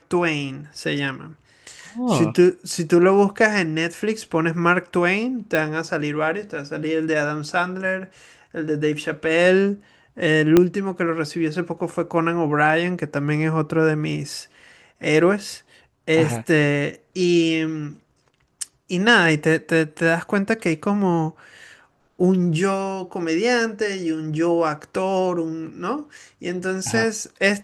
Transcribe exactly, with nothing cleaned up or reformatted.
Twain se llama. Oh. Si tú, si tú lo buscas en Netflix, pones Mark Twain, te van a salir varios. Te va a salir el de Adam Sandler, el de Dave Chappelle. El último que lo recibí hace poco fue Conan O'Brien, que también es otro de mis héroes. Este, y, y nada, y te, te, te das cuenta que hay como un yo comediante y un yo actor, un, ¿no? Y entonces es,